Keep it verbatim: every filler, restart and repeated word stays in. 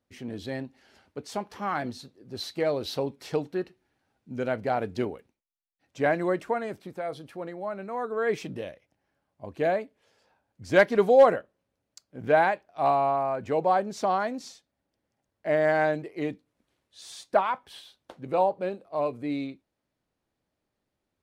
is in, but sometimes the scale is so tilted that I've got to do it. January twentieth, two thousand twenty-one, Inauguration Day, okay? Executive order that uh, Joe Biden signs, and it stops development of the